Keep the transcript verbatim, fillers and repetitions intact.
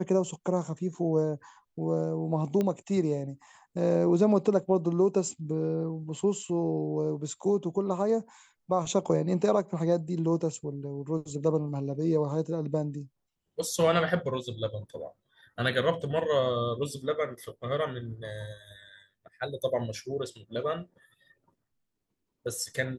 كده وسكرها خفيف و... و... ومهضومه كتير يعني. آه، وزي ما قلت لك برضو اللوتس ب- بصوص و- وبسكوت وكل حاجه بعشقه يعني. انت ايه رايك في الحاجات دي، اللوتس وال- والرز بلبن والمهلبيه والحاجات الالبان دي؟ بص، هو انا بحب الرز بلبن طبعا. انا جربت مره رز بلبن في القاهره من آه، محل طبعا مشهور اسمه بلبن. بس كان